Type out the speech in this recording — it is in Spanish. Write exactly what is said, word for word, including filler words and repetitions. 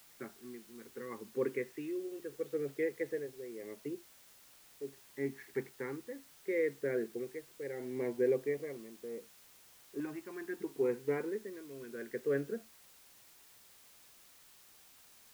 en mi primer trabajo, porque sí hubo muchas personas que, que se les veían así, ex- expectantes, que tal, como que esperan más de lo que realmente, lógicamente tú puedes darles en el momento en el que tú entras.